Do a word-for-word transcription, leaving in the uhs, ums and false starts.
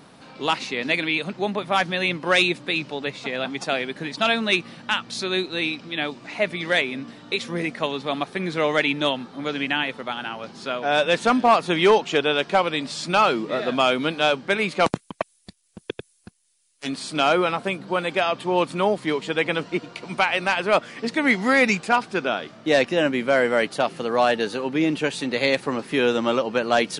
last year, and they're going to be one point five million brave people this year, let me tell you, because it's not only absolutely, you know, heavy rain, it's really cold as well. My fingers are already numb. I'm going to be out here for about an hour. So uh, there's some parts of Yorkshire that are covered in snow yeah. at the moment. Uh, Billy's covered in snow, and I think when they get up towards North Yorkshire, they're going to be combating that as well. It's going to be really tough today. Yeah, it's going to be very, very tough for the riders. It will be interesting to hear from a few of them a little bit later